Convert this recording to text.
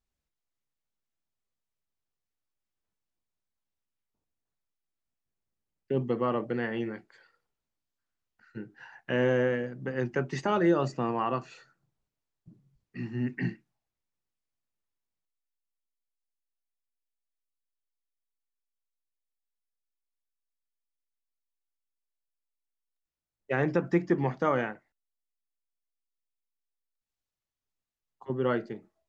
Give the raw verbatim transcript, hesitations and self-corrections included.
طب بقى ربنا يعينك. آه ب... انت بتشتغل ايه اصلا؟ ما اعرفش. يعني انت بتكتب محتوى يعني؟ كوبي رايتنج.